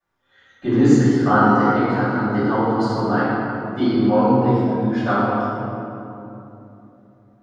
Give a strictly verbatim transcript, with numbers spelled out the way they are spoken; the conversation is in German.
Genüsslich radete Eckhart an den Autos vorbei, die im Morgenlicht angestaunt waren.